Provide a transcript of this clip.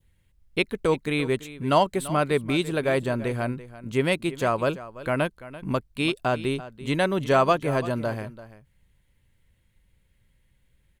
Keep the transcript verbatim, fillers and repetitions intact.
ਇੱਕ ਟੋਕਰੀ ਵਿੱਚ ਨੌਂ ਕਿਸਮਾਂ ਦੇ ਬੀਜ ਲਗਾਏ ਜਾਂਦੇ ਹਨ ਜਿਵੇਂ ਕਿ ਚਾਵਲ, ਕਣਕ, ਮੱਕੀ ਆਦਿ ਜਿਨ੍ਹਾਂ ਨੂੰ ਜਾਵਾ ਕਿਹਾ ਜਾਂਦਾ ਹੈ।